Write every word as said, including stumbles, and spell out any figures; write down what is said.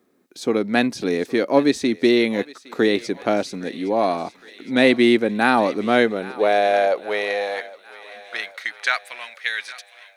sort of mentally, if you're obviously being a creative person that you are, maybe even now at the moment where we're being cooped up for long periods of time,